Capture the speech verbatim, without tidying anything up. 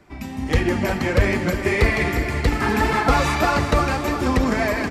ed io canterei per te, basta con avventure.